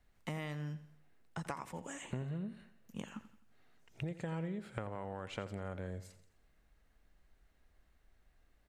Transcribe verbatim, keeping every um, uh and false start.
in a thoughtful way. Mm-hmm. Yeah. Nika, how do you feel about award shows nowadays?